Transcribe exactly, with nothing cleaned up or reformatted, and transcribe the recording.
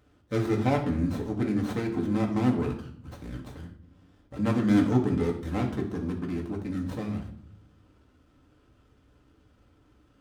As it happens, opening a safe was not my work, Mister Anstey. Another man opened it, and I took the liberty of looking inside.